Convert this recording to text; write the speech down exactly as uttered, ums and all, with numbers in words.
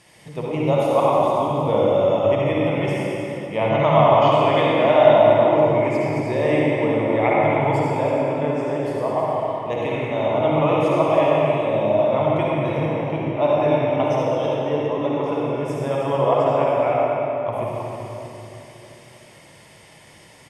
التمويل ده بصراحة أسلوب آه، غريب جدًا، بس يعني أنا ما أعرفش الراجل ده بيروح بجسمه إزاي و ويعدّي من وسط الأهل كلها إزاي بصراحة، لكن آه، أنا من رأيي بصراحة يعني آآ أنا ممكن ممكن أختم المحادثة بتاعتنا ديّة وأقول لك مثلًا إن ميسي ده يعتبر هو أحسن لاعب في العالم أو في